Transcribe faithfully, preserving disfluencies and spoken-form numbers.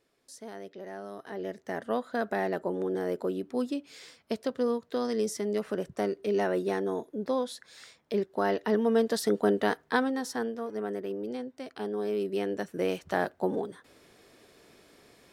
Se ha declarado alerta roja para la comuna de Collipulli, esto producto del incendio forestal El Avellano dos, el cual al momento se encuentra amenazando de manera inminente a nueve viviendas de esta comuna.